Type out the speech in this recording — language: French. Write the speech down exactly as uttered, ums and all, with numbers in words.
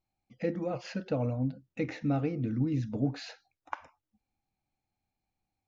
Edward Sutherland, ex-mari de Louise Brooks.